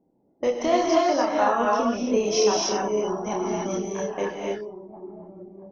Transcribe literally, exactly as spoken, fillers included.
Peut-être que la parole qui m'était échappée me portait en haleine avec vous.